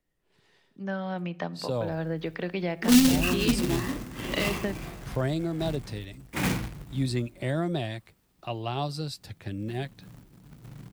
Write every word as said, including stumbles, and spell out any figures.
No, a mí tampoco, so, la verdad. Yo creo que ya cambié aquí. Praying or meditating using Aramaic allows us to connect